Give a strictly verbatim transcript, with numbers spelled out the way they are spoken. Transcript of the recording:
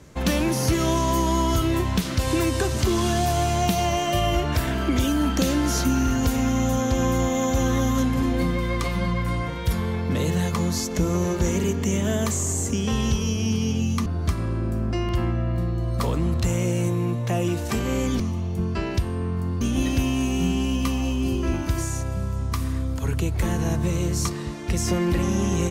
Verte así, contenta y feliz, porque cada vez que sonríes